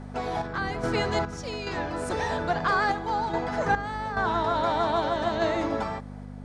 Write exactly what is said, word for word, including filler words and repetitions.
I feel the tears, but I won't cry.